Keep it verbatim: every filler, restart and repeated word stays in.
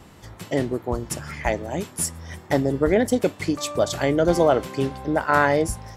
and we're going to highlight, and then we're going to take a peach blush. I know there's a lot of pink in the eyes,